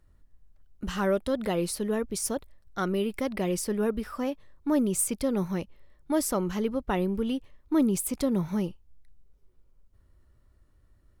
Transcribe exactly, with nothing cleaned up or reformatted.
ভাৰতত গাড়ী চলোৱাৰ পিছত আমেৰিকাত গাড়ী চলোৱাৰ বিষয়ে মই নিশ্চিত নহয়। মই চম্ভালিব পাৰিম বুলি মই নিশ্চিত নহয়।